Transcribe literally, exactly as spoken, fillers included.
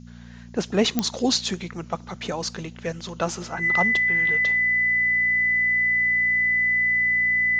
Das Blech muss großzügig mit Backpapier ausgelegt werden, so dass es einen Rand bildet.